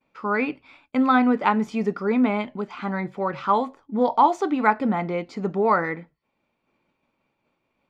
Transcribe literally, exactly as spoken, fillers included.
Detroit, in line with M S U's agreement with Henry Ford Health, will also be recommended to the board.